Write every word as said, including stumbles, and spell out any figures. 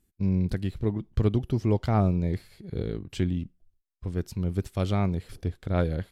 takich produktów lokalnych, czyli powiedzmy wytwarzanych w tych krajach